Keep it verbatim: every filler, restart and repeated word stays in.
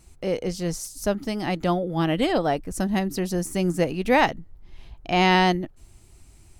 it is just something I don't want to do. Like sometimes there's those things that you dread. And